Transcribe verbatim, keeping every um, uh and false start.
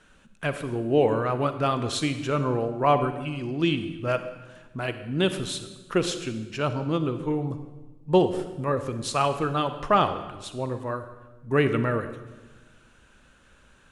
After the war, I went down to see General Robert E. Lee, that magnificent Christian gentleman of whom both North and South are now proud as one of our great Americans.